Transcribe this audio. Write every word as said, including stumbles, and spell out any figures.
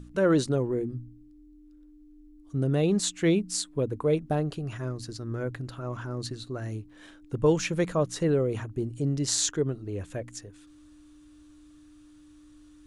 there is no room. On the main streets, where the great banking houses and mercantile houses lay, the Bolshevik artillery had been indiscriminately effective.